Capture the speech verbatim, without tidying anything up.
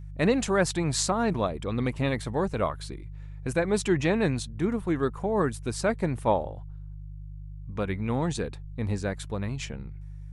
An interesting sidelight on the mechanics of orthodoxy is that Mister Jennens dutifully records the second fall, but ignores it in his explanation.